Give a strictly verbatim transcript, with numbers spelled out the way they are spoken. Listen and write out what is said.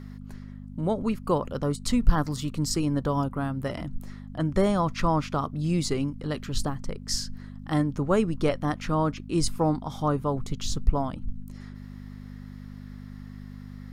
And what we've got are those two paddles you can see in the diagram there, and they are charged up using electrostatics, and the way we get that charge is from a high voltage supply.